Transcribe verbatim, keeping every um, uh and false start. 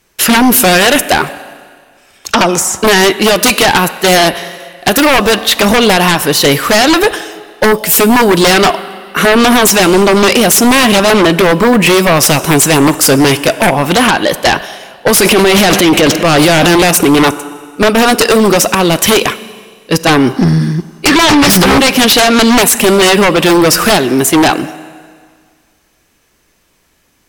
framföra detta. Alls. Nej, jag tycker att, eh, att Robert ska hålla det här för sig själv, och förmodligen han och hans vän, om de är så nära vänner, då borde det ju vara så att hans vän också märker av det här lite. Och så kan man ju helt enkelt bara göra den lösningen att man behöver inte umgås alla tre, utan mm. ibland måste man det kanske, men mest kan Robert umgås själv med sin vän.